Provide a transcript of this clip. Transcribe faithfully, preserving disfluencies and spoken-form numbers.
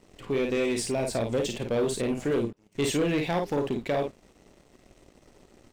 where there is lots of vegetables and fruit. It's really helpful to go